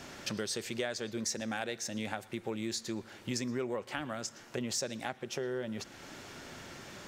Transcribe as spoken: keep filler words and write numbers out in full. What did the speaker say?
So if you guys are doing cinematics and you have people used to using real-world cameras, then you're setting aperture and you're